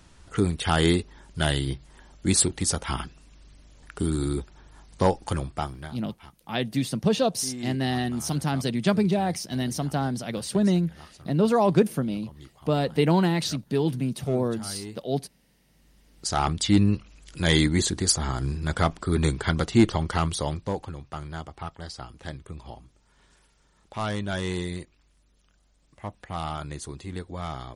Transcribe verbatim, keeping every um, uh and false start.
เครื่องใช้ในวิสุทธิสถานคือโต๊ะขนมปังนะ You know, I do some push-ups and then sometimes I do jumping jacks and then sometimes I go swimming and those are all good for me but they don't actually build me towards the ultimate สามชิ้นในวิสุทธิสถานนะครับคือหนึ่งคันประทีปทองคำสองโต๊ะขนมปังหน้าพระพักตร์และสามแท่นเครื่องหอมภายในพระพลาในส่วนที่เรียกว่า